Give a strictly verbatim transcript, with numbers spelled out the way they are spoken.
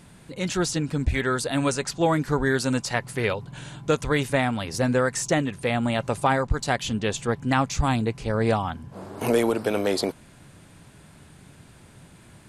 interest in computers and was exploring careers in the tech field. The three families and their extended family at the Fire Protection District now trying to carry on. They would have been amazing.